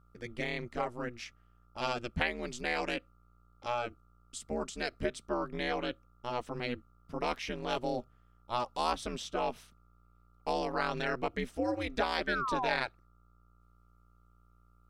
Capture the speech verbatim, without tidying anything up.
the game coverage. Uh, the Penguins nailed it. Uh, Sportsnet Pittsburgh nailed it uh, from a production level. Uh, awesome stuff all around there. But before we dive into that,